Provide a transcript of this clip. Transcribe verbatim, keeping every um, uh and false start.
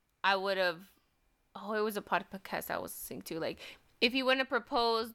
I would have, oh, it was a podcast I was listening to. Like, if he wouldn't have proposed